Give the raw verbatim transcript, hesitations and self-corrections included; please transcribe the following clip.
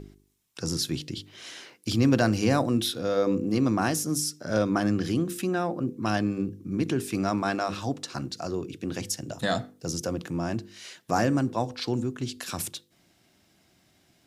Das ist wichtig. Ich nehme dann her und äh, nehme meistens äh, meinen Ringfinger und meinen Mittelfinger meiner Haupthand. Also ich bin Rechtshänder. Ja. Das ist damit gemeint. Weil man braucht schon wirklich Kraft.